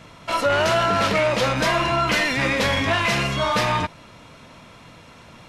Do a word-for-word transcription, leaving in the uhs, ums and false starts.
Son of a memory.